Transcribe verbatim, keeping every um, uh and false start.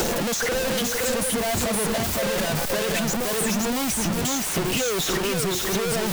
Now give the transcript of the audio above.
Mas creio que escrevo que irá fazer para fiz níssimos, porque eu escrevo, escrevo,